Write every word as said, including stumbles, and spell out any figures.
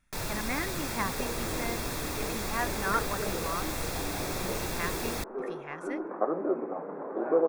Can a man be happy, he said, if he has not what he wants? Can he be happy if he has it?